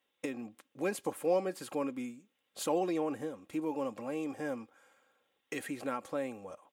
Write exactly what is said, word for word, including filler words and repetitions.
And Wentz' performance is going to be solely on him. People are going to blame him if he's not playing well.